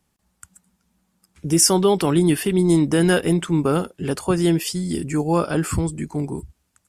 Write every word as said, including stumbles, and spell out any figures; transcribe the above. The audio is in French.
Descendante en ligne féminine d'Anna Ntumba, la troisième fille du roi Alphonse du Congo.